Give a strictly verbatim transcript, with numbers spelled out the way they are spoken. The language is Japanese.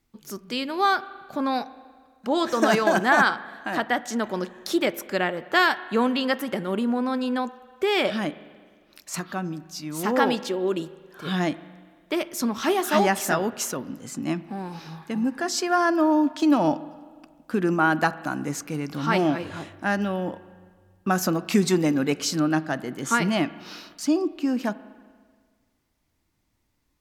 っていうのはこのボートのような形のこの木で作られた四輪がついた乗り物に乗って、はい、坂道を坂道を降りて、はい、でその速さを競う、速さを競うんですね、うん、で昔はあの木の車だったんですけれども、はいはいはい、あのまあ、そのきゅうじゅうねんの歴史の中でですね、はい、せんきゅうひゃく